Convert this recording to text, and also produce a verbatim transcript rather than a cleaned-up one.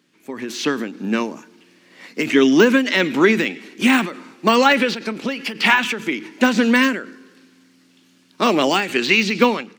for his servant Noah. If you're living and breathing, yeah, but my life is a complete catastrophe. Doesn't matter. Oh, my life is easy going.